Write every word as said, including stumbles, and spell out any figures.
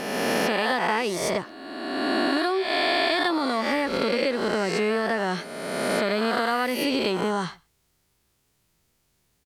それが第一だ。無論得たものを早く届けることは重要だが、それにとらわれすぎていては